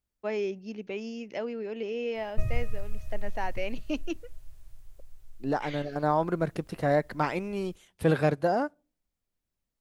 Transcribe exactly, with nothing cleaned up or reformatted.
ويجي لي بعيد قوي ويقول لي ايه يا استاذ، اقول له استنى ساعه تاني. لا انا انا عمري ما ركبت كاياك، مع اني في الغردقه